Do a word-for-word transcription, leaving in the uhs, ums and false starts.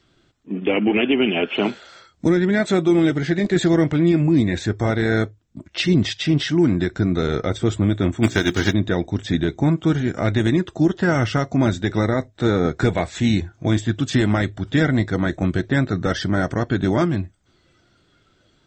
Da, bună dimineața. Bună dimineața, domnule președinte. Se vor împlini mâine, se pare, cinci, cinci luni de când ați fost numit în funcția de președinte al Curții de Conturi. A devenit Curtea, așa cum ați declarat că va fi, o instituție mai puternică, mai competentă, dar și mai aproape de oameni?